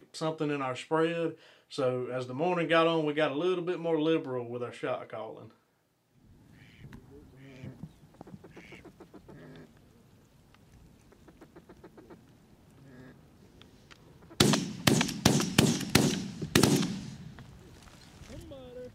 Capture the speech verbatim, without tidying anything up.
something in our spread. So as the morning got on, we got a little bit more liberal with our shot calling. Somebody.